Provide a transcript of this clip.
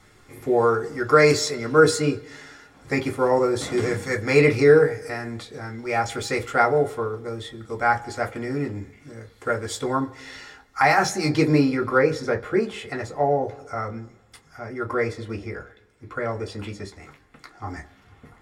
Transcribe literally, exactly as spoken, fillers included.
for your grace and your mercy. Thank you for all those who have, have made it here, and um, we ask for safe travel for those who go back this afternoon and uh, throughout the storm. I ask that you give me your grace as I preach, and it's all um, uh, your grace as we hear. We pray all this in Jesus' name. Amen.